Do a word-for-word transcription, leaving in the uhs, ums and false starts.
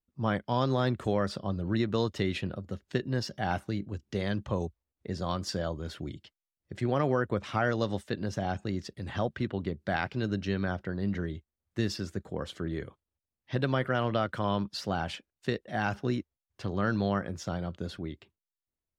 My online course on the rehabilitation of the fitness athlete with Dan Pope is on sale this week. If you want to work with higher level fitness athletes and help people get back into the gym after an injury, this is the course for you. Head to mike reinold dot com slash fit athlete to learn more and sign up this week.